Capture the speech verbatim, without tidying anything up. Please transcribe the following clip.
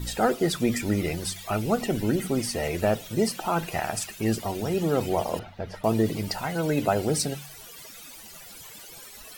To start this week's readings, I want to briefly say that this podcast is a labor of love that's funded entirely by listeners.